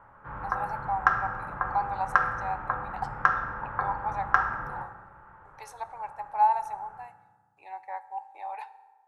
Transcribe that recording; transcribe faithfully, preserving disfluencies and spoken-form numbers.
no se las acaba muy rápido cuando la serie ya termina. Porque, o sea, como que tú empiezas la primera temporada, la segunda, y uno queda como, ¿y ahora?